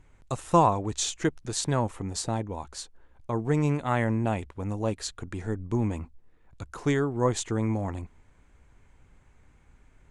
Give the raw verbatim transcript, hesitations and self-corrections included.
A thaw which stripped the snow from the sidewalks, a ringing iron night when the lakes could be heard booming, a clear, roistering morning.